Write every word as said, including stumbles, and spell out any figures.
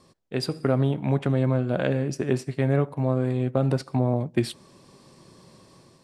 Eso, pero a mí mucho me llama la- ese, ese género como de bandas como de